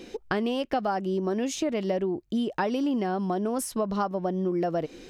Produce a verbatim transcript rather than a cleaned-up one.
ಅನೇಕವಾಗಿ ಮನುಷ್ಯರೆಲ್ಲರೂ ಈ ಅಳಿಲಿನ ಮನೋಸ್ವಭಾವವನ್ನುಳ್ಳವರೇ.